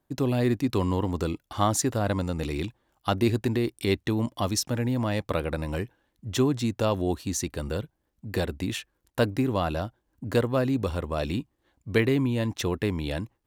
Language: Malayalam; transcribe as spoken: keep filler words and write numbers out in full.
ആയിരത്തി തൊള്ളായിരത്തി തൊണ്ണൂറ് മുതൽ ഹാസ്യതാരമെന്ന നിലയിൽ അദ്ദേഹത്തിന്റെ ഏറ്റവും അവിസ്മരണീയമായ പ്രകടനങ്ങൾ ജോ ജീതാ വോഹി സിക്കന്ദർ, ഗർദിഷ്, തക്ദീർവാല, ഗർവാലി ബഹർവാലി, ബഡേ മിയാൻ ചോട്ടെ മിയാൻ